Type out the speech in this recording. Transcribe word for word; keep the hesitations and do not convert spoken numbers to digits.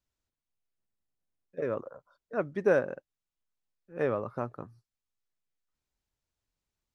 Eyvallah. Ya bir de eyvallah kankam.